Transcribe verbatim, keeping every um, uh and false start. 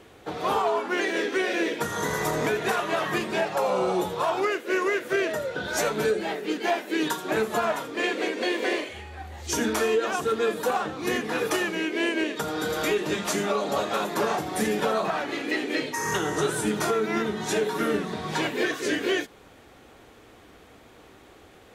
Oh Billy Billy, mes dernières vidéos. Oh Wi-Fi Wi-Fi, j'aime les défis défis, les fans, mimi mimi. Je suis le meilleur de mes fans, nini nini nini. Ridicule en moi ta platina. Je suis venu, j'ai vu, j'ai vu, j'ai vu.